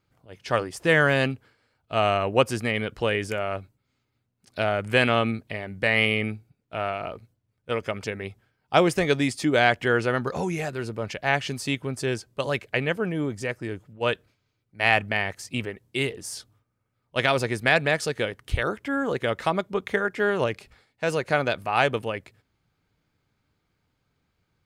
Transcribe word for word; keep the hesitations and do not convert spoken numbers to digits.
like Charlize Theron, uh, what's his name that plays uh, uh, Venom and Bane. Uh, it'll come to me. I always think of these two actors. I remember, oh yeah, there's a bunch of action sequences, but like I never knew exactly like what Mad Max even is. Like I was like, is Mad Max like a character, like a comic book character? Like has like kind of that vibe of like